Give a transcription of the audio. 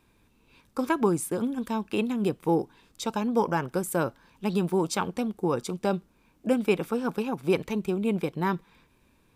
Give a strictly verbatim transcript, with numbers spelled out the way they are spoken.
Công tác bồi dưỡng nâng cao kỹ năng nghiệp vụ cho cán bộ đoàn cơ sở là nhiệm vụ trọng tâm của trung tâm. Đơn vị đã phối hợp với Học viện Thanh thiếu niên Việt Nam